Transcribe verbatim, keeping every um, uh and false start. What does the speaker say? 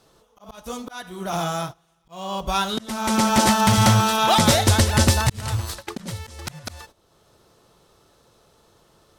ọba tó ń gbàdúrà ọba ńlá.